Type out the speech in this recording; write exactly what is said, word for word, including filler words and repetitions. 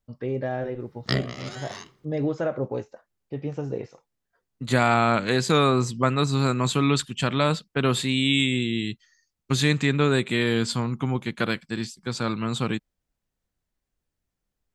frontera, de grupo firme. O sea, me gusta la propuesta. ¿Qué piensas de eso? Ya, esas bandas, o sea, no suelo escucharlas, pero sí, pues sí entiendo de que son como que características, al menos ahorita.